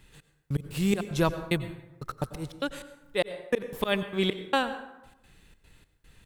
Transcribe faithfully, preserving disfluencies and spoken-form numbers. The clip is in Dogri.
मिगी अज्ज अपने बैंक खाते च टैक्स रिफंड मिलेआ।